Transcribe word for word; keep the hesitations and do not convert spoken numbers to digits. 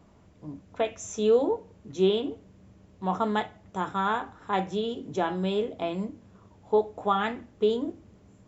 Kwek Siew Jin, Mohamed Taha Haji Jamil and Ho Kwon Ping